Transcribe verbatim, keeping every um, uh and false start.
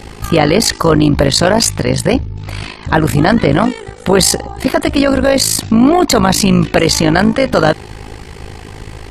con impresoras tres D. Alucinante, ¿no? Pues fíjate que yo creo que es mucho más impresionante todavía